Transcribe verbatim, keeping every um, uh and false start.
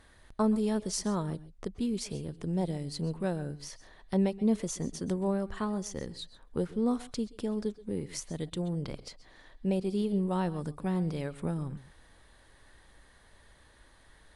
On the other side, the beauty of the meadows and groves, and magnificence of the royal palaces, with lofty gilded roofs that adorned it, made it even rival the grandeur of Rome.